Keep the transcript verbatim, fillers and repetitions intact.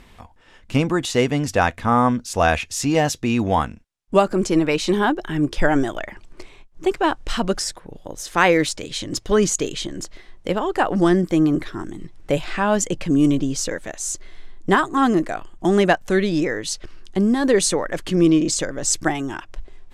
Cambridge Savings dot com slash C S B one. Welcome to Innovation Hub. I'm Kara Miller. Think about public schools, fire stations, police stations. They've all got one thing in common. They house a community service. Not long ago, only about thirty years, another sort of community service sprang up.